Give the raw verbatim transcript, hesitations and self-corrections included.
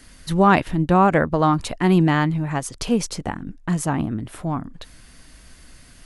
His wife and daughter belong to any man who has a taste to them, as I am informed.